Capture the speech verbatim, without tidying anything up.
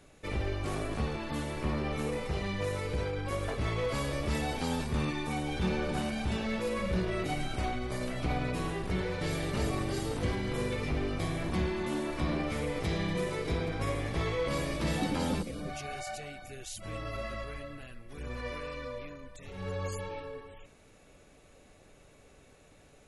Spin with a grin, and with a grin you take the spin.